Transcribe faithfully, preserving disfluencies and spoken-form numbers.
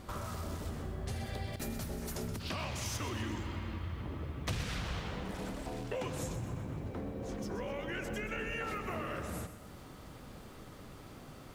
I'll show you. Most strongest in the universe.